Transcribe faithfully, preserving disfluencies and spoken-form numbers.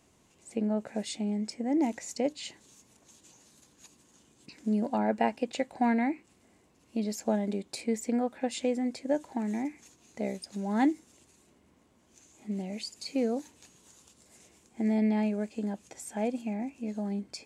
single crochet into the next stitch. You are back at your corner. You just want to do two single crochets into the corner. There's one, and there's two. And then now you're working up the side here. You're going